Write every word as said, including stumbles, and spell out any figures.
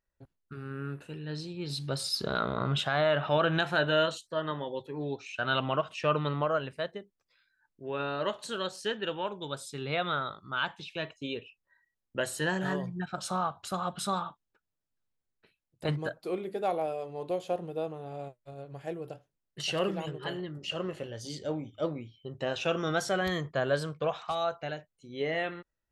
مم، في اللذيذ بس آه، مش عارف حوار النفق ده يا اسطى، انا ما بطيقوش. انا لما رحت شرم المره اللي فاتت ورحت راس سدر برضه، بس اللي هي ما ما قعدتش فيها كتير. بس لا لا لا، اه. النفق صعب صعب صعب. طب ما انت تقول لي كده على موضوع شرم ده، ما ما حلو ده. احكي لي شرم يا عنه طيب. معلم، شرم في اللذيذ قوي قوي. انت شرم مثلا انت لازم تروحها تلات ايام.